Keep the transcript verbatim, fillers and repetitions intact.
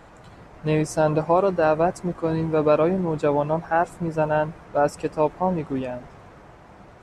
نویسنده‌ها را دعوت می‌کنید و برای نوجوانان حرف می‌زنند و از کتاب‌ها می‌گویند.